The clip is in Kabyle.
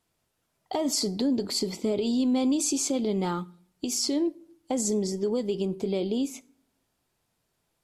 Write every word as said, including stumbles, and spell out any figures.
Ad seddun deg usebter i yiman-is isallen-a: Isem, azemz d wadeg n tlalit.